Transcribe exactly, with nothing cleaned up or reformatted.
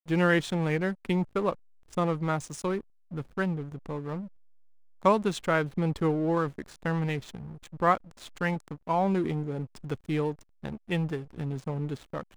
A generation later, King Philip, son of Massasoit, the friend of the Pilgrims, called his tribesmen to a war of extermination, which brought the strength of all New England to the field and ended in his own destruction.